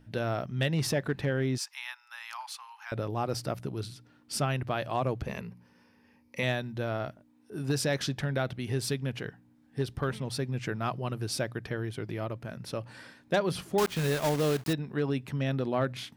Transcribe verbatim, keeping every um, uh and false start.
uh, many secretaries, and they also had a lot of stuff that was signed by AutoPen. And uh, this actually turned out to be his signature, his personal signature, not one of his secretaries or the AutoPen. So that was fortunate, although it didn't really command a large